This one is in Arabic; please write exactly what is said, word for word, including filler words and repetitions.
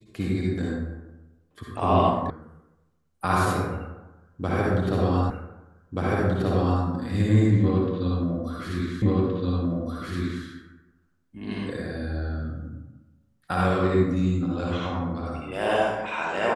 كده سكر. اه. عسل. بحب طبعا بحب طبعا هندي برضه وخفيف برضه وخفيف. مم. آه، على ولي الدين الله يرحمه بقى. يا حلاوة.